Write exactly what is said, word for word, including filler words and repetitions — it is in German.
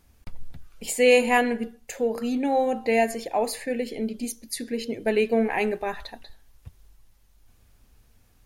Ich sehe Herrn Vitorino, der sich ausführlich in die diesbezüglichen Überlegungen eingebracht hat.